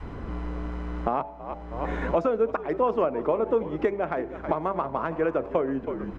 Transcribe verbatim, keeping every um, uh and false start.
嚇！我相信對大多數人嚟講咧，都已經咧係慢慢慢慢嘅咧就退咗。